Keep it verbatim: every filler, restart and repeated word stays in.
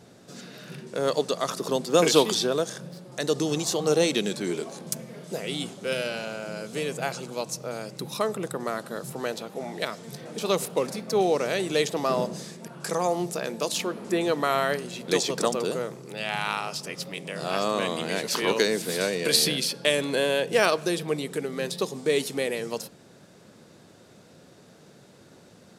Uh, op de achtergrond wel Precies. zo gezellig. En dat doen we niet zonder reden natuurlijk. Nee, we willen het eigenlijk wat uh, toegankelijker maken voor mensen. Om ja, eens wat over politiek te horen. Hè. Je leest normaal de krant en dat soort dingen, maar je ziet Lees toch je dat krant, dat ook... Uh, ja, steeds minder. Oh, niet meer ja, zoveel. Ik ook even. Ja, ja, Precies. Ja. En uh, ja, op deze manier kunnen we mensen toch een beetje meenemen wat